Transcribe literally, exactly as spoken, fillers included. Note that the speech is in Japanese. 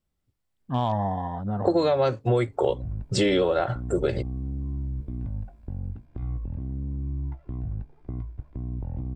ああ、なるほど。ここが、ま、もう一個重要な部分に。